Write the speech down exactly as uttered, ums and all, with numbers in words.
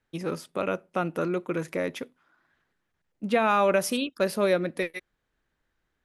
permisos para tantas locuras que ha hecho. Ya ahora sí, pues obviamente